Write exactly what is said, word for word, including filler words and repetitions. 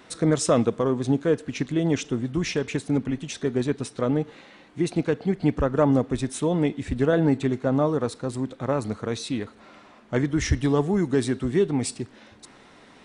С «Коммерсанта» порой возникает впечатление, что ведущая общественно-политическая газета страны «Вестник» отнюдь не программно-оппозиционные, и федеральные телеканалы рассказывают о разных Россиях. А ведущую деловую газету «Ведомости»